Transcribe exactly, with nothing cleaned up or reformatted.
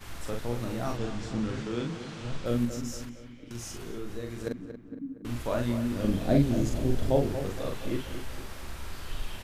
zweitausender Jahre, die ist wunderschön. Ähm, es ist, ist äh, sehr gesellig. Vor allen Dingen, ähm, eigentlich ist es tot traurig, was da abgeht.